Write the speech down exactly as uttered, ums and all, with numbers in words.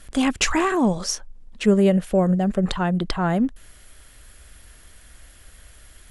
They have trowels, Julia informed them from time to time.